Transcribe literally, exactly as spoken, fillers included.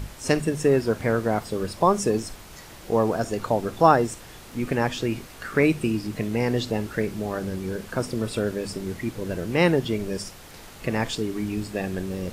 sentences or paragraphs or responses, or as they call replies, you can actually create these, you can manage them, create more, and then your customer service and your people that are managing this can actually reuse them, and